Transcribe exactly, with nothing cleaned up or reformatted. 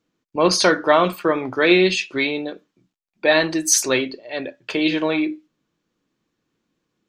Most are ground from greyish green banded slate and occasionally